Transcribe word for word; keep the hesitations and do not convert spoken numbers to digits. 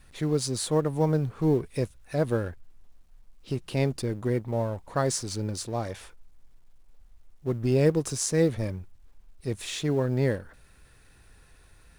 She was the sort of woman who, if ever he came to a great moral crisis in his life, would be able to save him if she were near.